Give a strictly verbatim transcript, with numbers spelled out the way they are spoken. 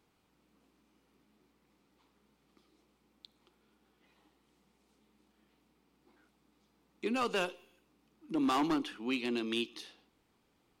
You know, the, the moment we're going to meet